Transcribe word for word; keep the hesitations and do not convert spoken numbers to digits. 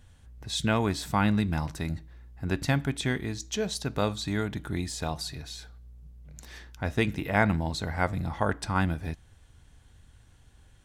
The snow is finally melting, and the temperature is just above zero degrees Celsius. I think the animals are having a hard time of it.